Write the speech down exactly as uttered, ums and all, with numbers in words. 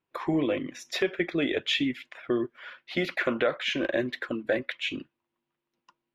Cooling is typically achieved through heat conduction and convection.